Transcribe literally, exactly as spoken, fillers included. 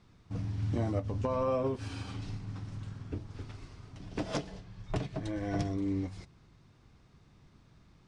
and up above, and